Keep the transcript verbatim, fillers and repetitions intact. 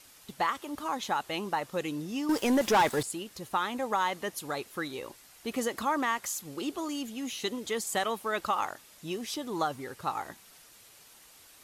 back in car shopping by putting you in the driver's seat to find a ride that's right for you. Because at CarMax, we believe you shouldn't just settle for a car. You should love your car.